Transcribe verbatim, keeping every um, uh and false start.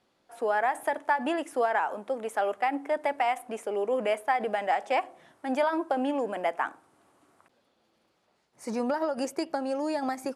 suara serta bilik suara untuk disalurkan ke T P S di seluruh desa di Banda Aceh menjelang pemilu mendatang. Sejumlah logistik pemilu yang masih